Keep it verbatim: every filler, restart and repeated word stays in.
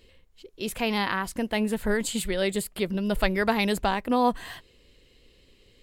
he's kind of asking things of her and she's really just giving him the finger behind his back and all.